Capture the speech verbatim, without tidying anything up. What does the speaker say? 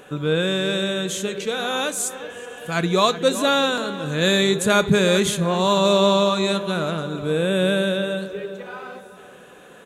قلب شکست فریاد بزن هی تپش های قلب